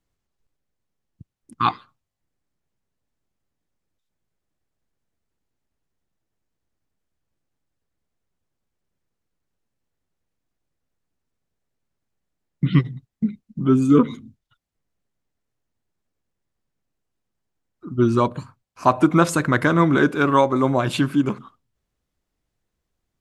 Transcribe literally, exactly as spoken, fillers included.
اه. بالظبط. بالظبط. حطيت نفسك مكانهم، لقيت ايه الرعب اللي هم عايشين فيه ده.